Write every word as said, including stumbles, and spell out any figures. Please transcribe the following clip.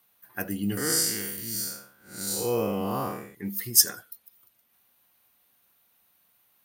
at the University in Pisa.